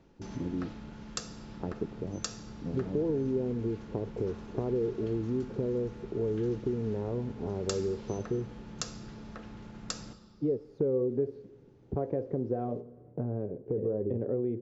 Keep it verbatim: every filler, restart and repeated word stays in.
maybe I could tell. Before we end this podcast, Father, will you tell us what you're doing now uh, while your classes? Yes, so this podcast comes out uh, February in early